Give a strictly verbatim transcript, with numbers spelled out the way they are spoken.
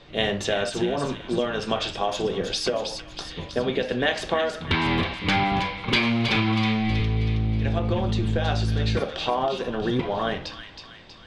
And uh, so we want to learn as much as possible here. So then we get the next part. And if I'm going too fast, just make sure to pause and rewind.